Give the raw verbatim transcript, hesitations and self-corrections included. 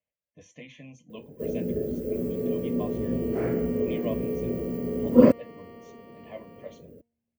The station's local presenters include Toby Foster, Tony Robinson, Paulette Edwards, and Howard Pressman.